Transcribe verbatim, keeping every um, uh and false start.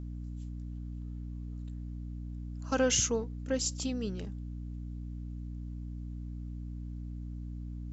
хорошо прости меня